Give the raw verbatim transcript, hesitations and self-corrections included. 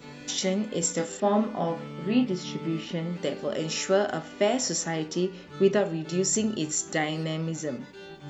is the form of redistribution that will ensure a fair society without reducing its dynamism.